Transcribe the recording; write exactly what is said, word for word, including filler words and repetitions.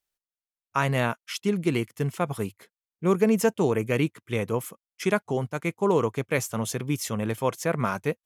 einer stillgelegten Fabrik. L'organizzatore Garik Pledov ci racconta che coloro che prestano servizio nelle forze armate